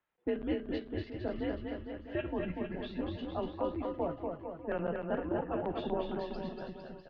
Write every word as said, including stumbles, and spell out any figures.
Permet explícitament fer modificacions al codi font per adaptar-lo a qualsevol necessitat.